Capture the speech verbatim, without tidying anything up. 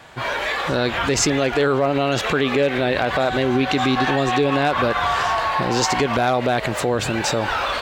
Uh, they seemed like they were running on us pretty good, and I, I thought maybe we could be the ones doing that, but it was just a good battle back and forth, and so